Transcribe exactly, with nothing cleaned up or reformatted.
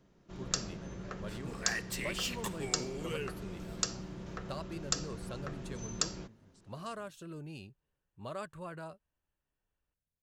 పుట్టింది మరియు పశ్చిమం వైపు ప్రవహిస్తుంది. తాపీ నదిలో సంగమించే ముందు మహారాష్ట్రలోని మరాఠ్వాడా